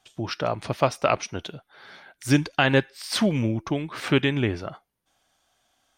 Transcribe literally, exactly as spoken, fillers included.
Buchstaben verfasste Abschnitte sind eine Zumutung für den Leser.